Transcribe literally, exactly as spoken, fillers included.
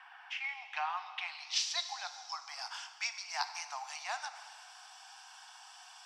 Txinga Angeli sekulako golpea bi mila eta hogeian